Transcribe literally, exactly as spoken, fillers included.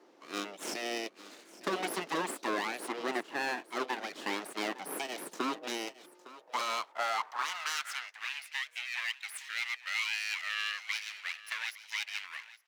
and she told me some ghost stories, and one of her elderly friends now deceased told me that uh, three nights and dreams that you were destroyed by uh, my right. So I was playing right.